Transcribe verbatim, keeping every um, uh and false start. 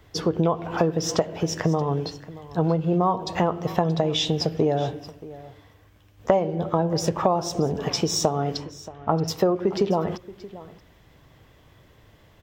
would not overstep his command, and when he marked out the foundations of the earth. Then I was the craftsman at his side. I was filled with delight.